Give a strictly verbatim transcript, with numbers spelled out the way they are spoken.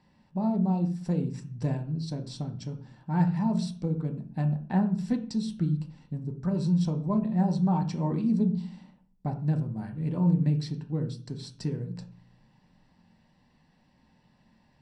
"By my faith, then," said Sancho, "I have spoken, and am fit to speak in the presence of one as much, or even... But never mind, it only makes it worse to stir it."